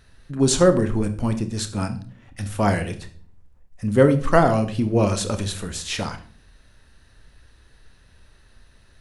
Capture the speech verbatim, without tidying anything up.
It was Herbert who had pointed this gun and fired it, and very proud he was of his first shot.